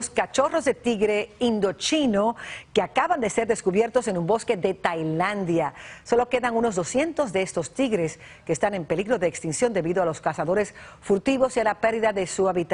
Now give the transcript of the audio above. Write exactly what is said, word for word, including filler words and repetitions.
Cachorros de tigre indochino que acaban de ser descubiertos en un bosque de Tailandia. Solo quedan unos doscientos de estos tigres que están en peligro de extinción debido a los cazadores furtivos y a la pérdida de su hábitat.